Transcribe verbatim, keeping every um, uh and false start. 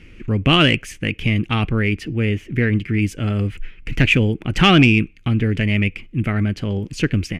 robotics that can operate with varying degrees of contextual autonomy under dynamic environmental circumstances.